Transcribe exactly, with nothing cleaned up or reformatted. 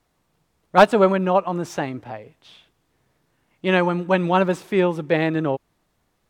Right? So when we're not on the same page, you know, when, when one of us feels abandoned or